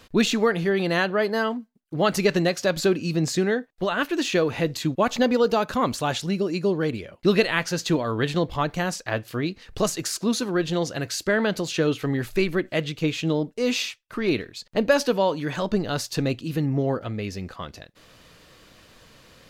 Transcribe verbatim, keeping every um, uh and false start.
Wish you weren't hearing an ad right now? Want to get the next episode even sooner? Well, after the show, head to watchnebula.com slash Legal Eagle Radio. You'll get access to our original podcasts ad-free, plus exclusive originals and experimental shows from your favorite educational-ish creators. And best of all, you're helping us to make even more amazing content.